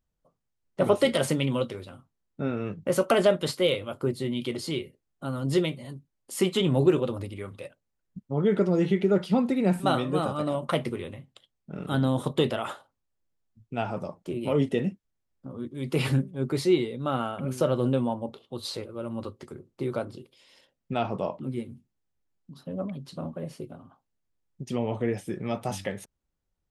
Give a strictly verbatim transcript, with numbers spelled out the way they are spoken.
で、ほっといたら水面に戻ってくるじゃん。うんうん。で、そっからジャンプして、まあ、空中に行けるし、あの、地面、水中に潜ることもできるよ、みたいな。潜ることもできるけど、基本的には水面で戦う。まあ、まあ、あの、帰ってくるよね。うん、あの、ほっといたら。なるほど。浮いてね。浮いて、浮くし、まあ、空飛んでもも落ちてるから戻ってくるっていう感じ。なるほど。ゲーム。それがまあ一番わかりやすいかな。一番わかりやすい。まあ確かに。